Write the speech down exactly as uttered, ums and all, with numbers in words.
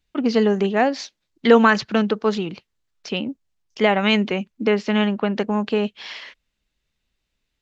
porque se los digas lo más pronto posible, ¿sí? Claramente, debes tener en cuenta como que